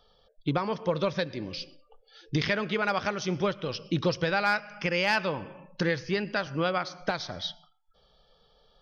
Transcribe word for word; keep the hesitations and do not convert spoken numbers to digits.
y vamos por dos céntimos. Dijeron que iban a bajar los impuestos y Cospedal ha creado trescientas nuevas tasas.